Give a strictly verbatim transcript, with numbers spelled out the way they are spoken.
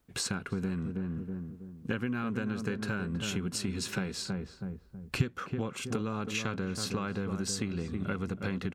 sat within. Every now and then as they turned, she would see his face. Kip watched the large shadows slide over the ceiling, over the painted